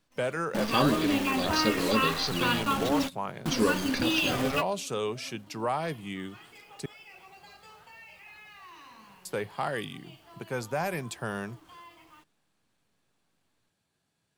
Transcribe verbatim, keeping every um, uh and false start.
better at marketing like several others to bring in more clients. And it also should drive you to they hire you, because that in turn